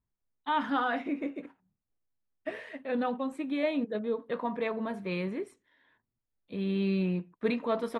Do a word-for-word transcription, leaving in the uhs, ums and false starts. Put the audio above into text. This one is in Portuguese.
Ai, eu não consegui ainda, viu? Eu comprei algumas vezes e por enquanto eu só